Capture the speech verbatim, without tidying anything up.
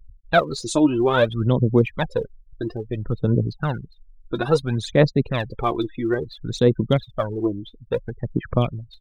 Doubtless the soldiers' wives would not have wished better than to have been put under his hands, but the husbands scarcely cared to part with a few race for the sake of gratifying the whims of their coquettish partners.